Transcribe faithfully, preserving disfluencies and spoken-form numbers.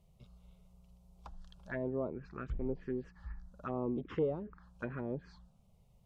And right, this last one, this is um, IKEA, the house.